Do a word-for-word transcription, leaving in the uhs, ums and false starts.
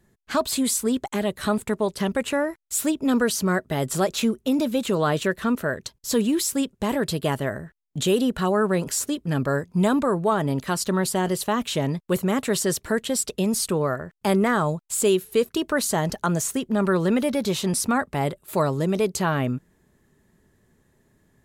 Helps you sleep at a comfortable temperature? Sleep Number Smart Beds let you individualize your comfort, so you sleep better together. J D Power ranks Sleep Number number one in customer satisfaction with mattresses purchased in-store. And now, save fifty percent on the Sleep Number Limited Edition Smart Bed for a limited time.